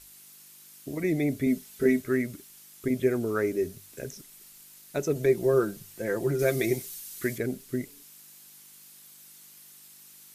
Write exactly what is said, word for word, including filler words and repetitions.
What do you mean pre pre pre pre-generated? That's that's a big word there. What does that mean? Pre-gen pre